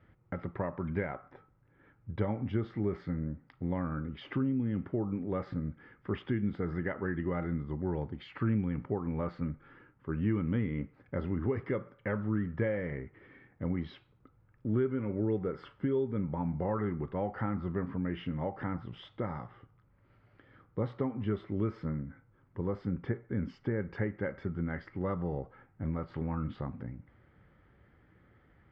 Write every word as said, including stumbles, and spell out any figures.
at the proper depth. Don't just listen, learn. Extremely important lesson for students as they got ready to go out into the world. Extremely important lesson for you and me as we wake up every day and we live in a world that's filled and bombarded with all kinds of information, all kinds of stuff. Let's don't just listen, but let's in t- instead take that to the next level and let's learn something.